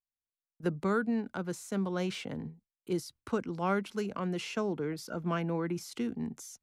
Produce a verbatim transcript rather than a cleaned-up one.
The burden of assimilation is put largely on the shoulders of minority students.